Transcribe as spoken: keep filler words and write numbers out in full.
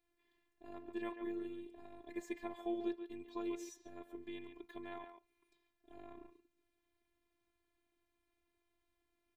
uh, but they don't really, uh, I guess they kind of hold it in place uh, from being able to come out. Um,